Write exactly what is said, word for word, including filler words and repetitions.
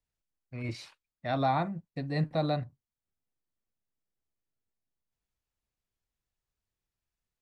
ماشي. يلا يا عم، تبدأ انت ولا انا؟